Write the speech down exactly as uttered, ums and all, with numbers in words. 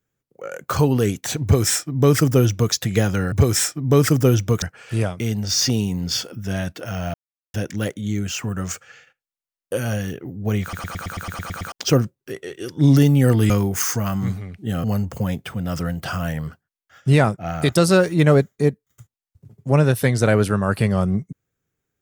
collate both both of those books together, both both of those books yeah. in scenes that uh, that let you sort of uh, what do you call it? Sort of linearly go from mm-hmm. you know one point to another in time. Yeah, uh, it does a you know it it one of the things that I was remarking on